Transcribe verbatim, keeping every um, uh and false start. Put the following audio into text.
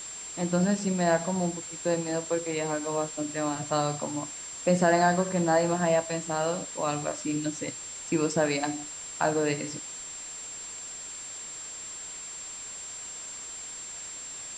Entonces sí me da como un poquito de miedo porque ya es algo bastante avanzado, como pensar en algo que nadie más haya pensado o algo así, no sé si vos sabías algo de eso.